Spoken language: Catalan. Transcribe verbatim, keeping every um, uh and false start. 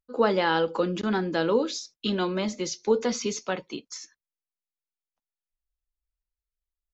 quallar al conjunt andalús i només disputa sis partits.